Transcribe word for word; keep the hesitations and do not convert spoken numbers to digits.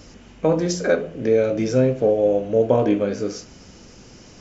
all these app they are designed for mobile devices